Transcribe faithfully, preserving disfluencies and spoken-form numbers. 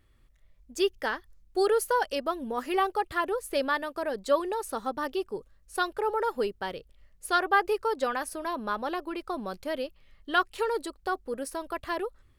Zika, ପୁରୁଷ ଏବଂ ମହିଳାଙ୍କଠାରୁ ସେମାନଙ୍କର ଯୌନ ସହଭାଗୀକୁ ସଂକ୍ରମଣ ହୋଇପାରେ । ସର୍ବାଧିକ ଜଣାଶୁଣା ମାମଲାଗୁଡ଼ିକ ମଧ୍ୟରେ ଲକ୍ଷଣଯୁକ୍ତ ପୁରୁଷଙ୍କଠାରୁ